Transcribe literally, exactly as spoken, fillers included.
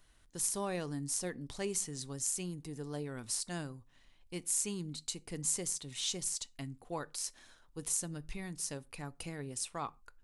The soil in certain places was seen through the layer of snow. It seemed to consist of schist and quartz, with some appearance of calcareous rock.